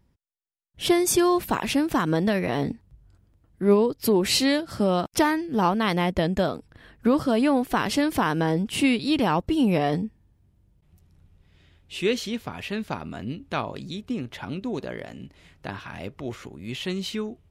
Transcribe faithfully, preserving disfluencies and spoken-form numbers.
深修法身法门的人，如祖师和詹老奶奶等等，如何用法身法门去医疗病人？学习法身法门到一定程度的人，但还不属于深修，